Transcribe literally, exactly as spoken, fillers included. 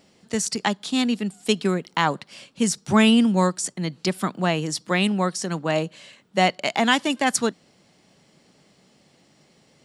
this to, I can't even figure it out. His brain works in a different way. His brain works in a way that, and I think that's what